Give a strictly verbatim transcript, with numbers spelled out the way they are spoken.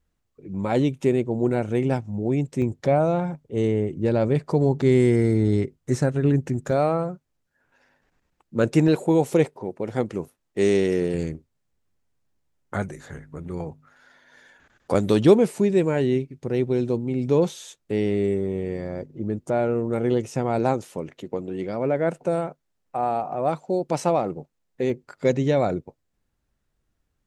Magic tiene como unas reglas muy intrincadas eh, y a la vez como que esa regla intrincada mantiene el juego fresco. Por ejemplo, eh, ah, deja, cuando, cuando yo me fui de Magic, por ahí por el dos mil dos, eh, inventaron una regla que se llama Landfall, que cuando llegaba la carta a- abajo pasaba algo, eh, gatillaba algo.